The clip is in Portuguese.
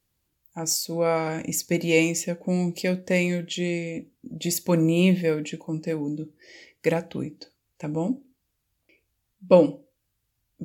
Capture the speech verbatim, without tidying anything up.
a sua experiência com o que eu tenho de disponível de conteúdo gratuito, tá bom? Bom,